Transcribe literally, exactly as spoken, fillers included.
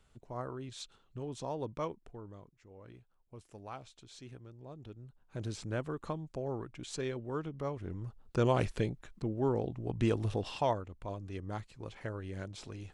inquiries, knows all about poor Mountjoy, was the last to see him in London, and has never come forward to say a word about him, then I think the world will be a little hard upon the immaculate Harry Annesley.